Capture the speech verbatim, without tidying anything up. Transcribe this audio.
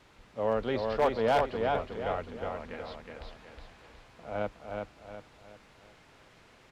or at least or shortly at least after, after the Garden Dawn, I guess. I guess. Uh, uh, uh,